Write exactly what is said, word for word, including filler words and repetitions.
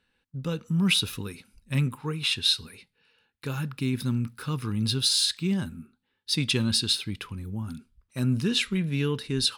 But mercifully and graciously, God gave them coverings of skin. See Genesis three twenty-one. And this revealed his